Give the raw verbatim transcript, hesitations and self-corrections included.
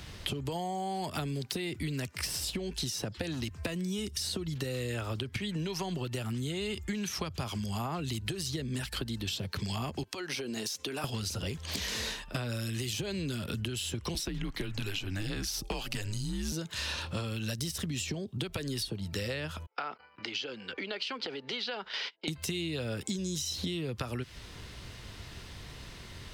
Montauban a monté une action qui s'appelle les paniers solidaires. Depuis novembre dernier, une fois par mois, les deuxièmes mercredis de chaque mois, au pôle jeunesse de la Roseraie, euh, les jeunes de ce conseil local de la jeunesse organisent euh, la distribution de paniers solidaires à des jeunes. Une action qui avait déjà été euh, initiée par le